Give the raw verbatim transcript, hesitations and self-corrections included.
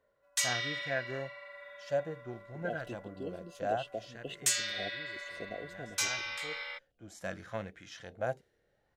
تحریر کرده شب دوم رجب المرجب شب عید نوروز سال دوست علی خان پیشخدمت